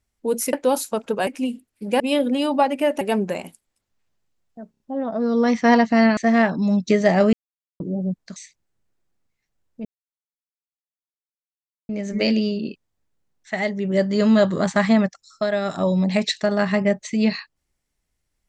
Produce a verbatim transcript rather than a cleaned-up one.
وتسيب وصفة بتبقى أكلي بيغلي وبعد كده تبقى جامدة يعني. طب حلو أوي والله، سهلة فعلا، حاساها منقذة أوي. وبتخ- بالنسبة لي في قلبي بجد، يوم ما ببقى صاحية متأخرة أو ملحقتش أطلع حاجة تسيح،